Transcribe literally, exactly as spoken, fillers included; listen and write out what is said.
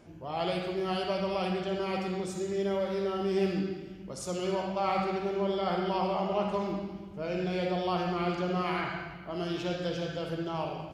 وعليكم يا عباد الله بجماعة المسلمين وإمامهم والسمع والطاعة لمن ولاه الله أمركم، فإن يد الله مع الجماعة، ومن شد شد في النار.